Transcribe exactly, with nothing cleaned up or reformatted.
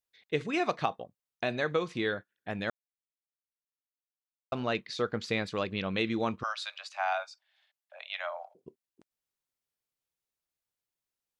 If we have a couple and they're both here and they're some like circumstance where like, you know, maybe one person just has, uh, you know,